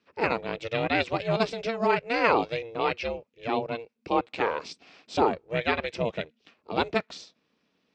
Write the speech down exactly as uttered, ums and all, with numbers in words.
And I'm going to do it as what you're listening to right now, the Nigel Yalden podcast. So, we're going to be talking Olympics,